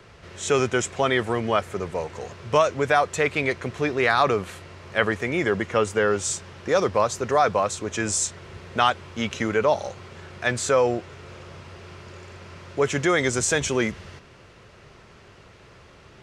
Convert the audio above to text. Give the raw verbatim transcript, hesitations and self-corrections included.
so that there's plenty of room left for the vocal, but without taking it completely out of everything either, because there's the other bus, the dry bus, which is not E Q'd at all. And so what you're doing is essentially